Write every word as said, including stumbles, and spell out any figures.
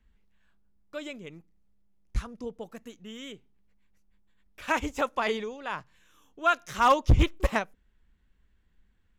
ก็ยังเห็นทำตัวปกติดีใครจะไปรู้ล่ะว่าเขาคิดแบบ